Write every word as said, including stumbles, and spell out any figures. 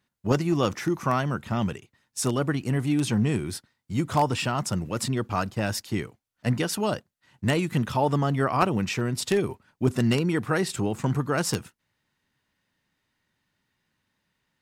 Whether you love true crime or comedy, celebrity interviews or news, you call the shots on what's in your podcast queue. And guess what? Now you can call them on your auto insurance too, with the Name Your Price tool from Progressive.